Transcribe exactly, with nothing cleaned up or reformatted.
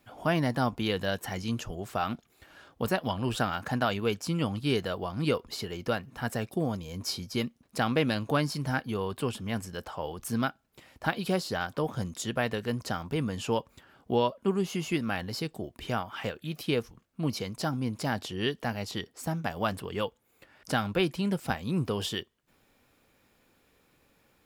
欢迎来到比尔的财经厨房。我在网络上啊看到一位金融业的网友写了一段他在过年期间长辈们关心他有做什么样子的投资吗？他一开始啊都很直白的跟长辈们说，我陆陆续续买了些股票还有 E T F， 目前账面价值大概是三百万左右。长辈听的反应都是